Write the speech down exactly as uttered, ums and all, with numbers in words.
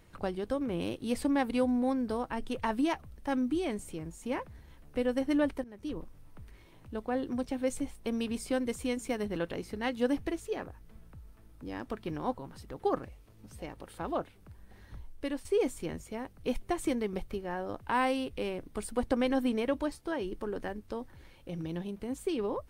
el cual yo tomé, y eso me abrió un mundo a que había también ciencia, pero desde lo alternativo, lo cual muchas veces en mi visión de ciencia desde lo tradicional yo despreciaba, ¿ya? Porque no, ¿cómo se te ocurre? O sea, por favor. Pero sí es ciencia, está siendo investigado, hay, eh, por supuesto, menos dinero puesto ahí, por lo tanto, es menos intensivo,